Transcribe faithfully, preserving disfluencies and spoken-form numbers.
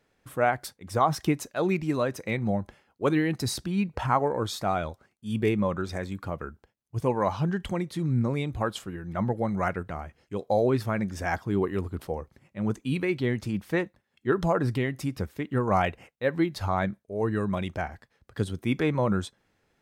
racks, exhaust kits, L E D lights, and more. Whether you're into speed, power, or style, eBay Motors has you covered. With over one hundred twenty-two million parts for your number one ride or die, you'll always find exactly what you're looking for. And with eBay Guaranteed Fit, your part is guaranteed to fit your ride every time or your money back. Because with eBay Motors,